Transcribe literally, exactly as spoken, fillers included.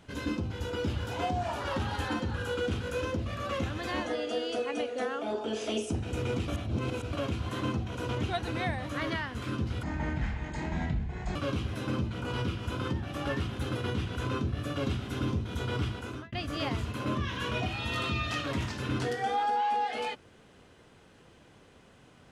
Coming out, lady. I mean, girl. Record the mirror. I know. Smart idea.